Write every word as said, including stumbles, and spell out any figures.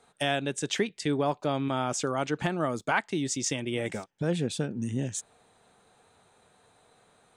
And it's a treat to welcome uh, Sir Roger Penrose back to U C San Diego. Pleasure, certainly, yes.